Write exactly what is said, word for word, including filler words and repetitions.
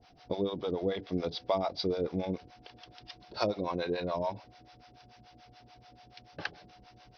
a little bit away from the spot so that it won't tug on it at all.